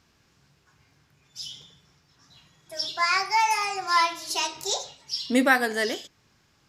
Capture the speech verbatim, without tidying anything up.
मी पागल झाले.